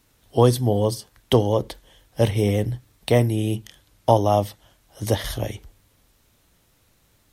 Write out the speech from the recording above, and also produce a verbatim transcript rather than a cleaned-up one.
Oedd modd dod yr hen gen i olaf ddechrau.